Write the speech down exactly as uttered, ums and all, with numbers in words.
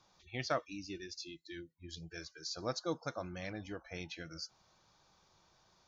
And here's how easy it is to do using BizBiz. So let's go click on Manage Your Page here. This